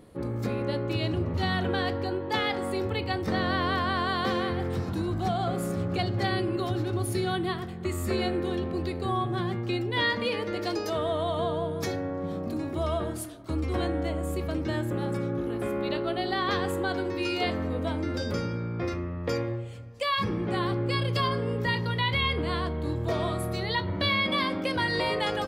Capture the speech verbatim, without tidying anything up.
Tu vida tiene un karma, cantar, siempre cantar. Tu voz que al tango lo emociona, diciendo el punto y coma que nadie te cantó. Tu voz con duendes y fantasmas respira con el asma de un viejo abandono. Canta, garganta con arena, tu voz tiene la pena que Malena no